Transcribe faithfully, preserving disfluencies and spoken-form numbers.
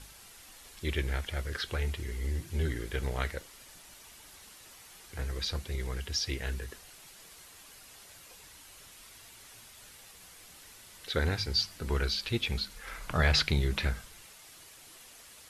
You didn't have to have it explained to you. You knew you didn't like it. And it was something you wanted to see ended. So in essence, the Buddha's teachings are asking you to